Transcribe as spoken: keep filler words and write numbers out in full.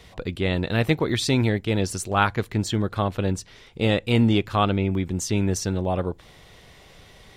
again. And I think what you're seeing here, again, is this lack of consumer confidence in, in the economy. We've been seeing this in a lot of